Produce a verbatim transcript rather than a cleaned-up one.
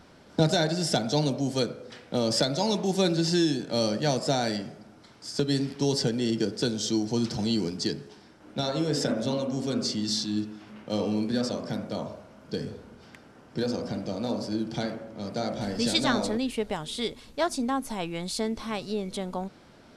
那再来就是散装的部分，呃，散装的部分就是呃要在这边多陈列一个证书或是同意文件。那因为散装的部分其实呃我们比较少看到，对。 比较少看到，那我只是拍，呃，大概拍一下。理事长陈立学表示，邀请到采源生态验证公